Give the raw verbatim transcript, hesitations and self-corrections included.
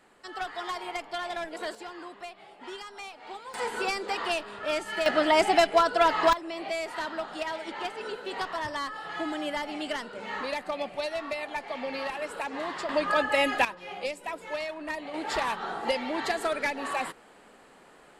Con la directora de la organización, Lupe, dígame, ¿cómo se siente que este, pues la S B cuatro actualmente está bloqueado y qué significa para la comunidad inmigrante? Mira, como pueden ver, la comunidad está mucho, muy contenta. Esta fue una lucha de muchas organizaciones.